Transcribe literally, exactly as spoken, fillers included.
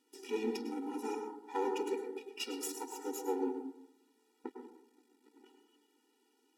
explained to my mother how to take pictures of her phone.